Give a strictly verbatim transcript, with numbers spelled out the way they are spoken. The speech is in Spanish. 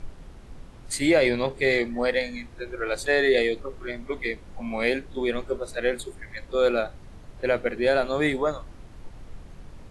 Sí, hay unos que mueren dentro de la serie, y hay otros, por ejemplo, que como él tuvieron que pasar el sufrimiento de la, de la pérdida de la novia y bueno,